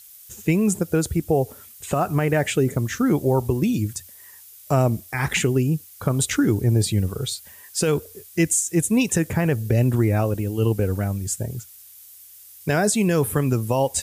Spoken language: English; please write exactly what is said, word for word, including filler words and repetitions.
things that those people thought might actually come true or believed um, actually comes true in this universe. So it's it's neat to kind of bend reality a little bit around these things. Now, as you know from the Vault